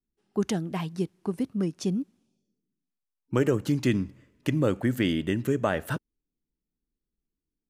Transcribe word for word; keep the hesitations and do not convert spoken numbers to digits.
của trận đại dịch covid mười chín. Mở đầu chương trình, kính mời quý vị đến với bài pháp